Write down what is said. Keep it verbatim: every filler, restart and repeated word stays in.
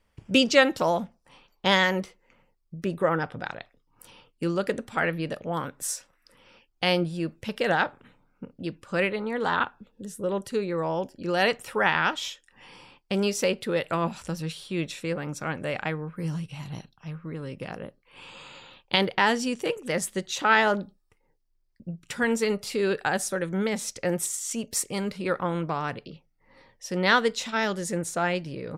Be gentle and be grown up about it. You look at the part of you that wants, and you pick it up, you put it in your lap, this little two-year-old, you let it thrash, and you say to it, oh, those are huge feelings, aren't they? I really get it. I really get it. And as you think this, the child turns into a sort of mist and seeps into your own body. So now the child is inside you,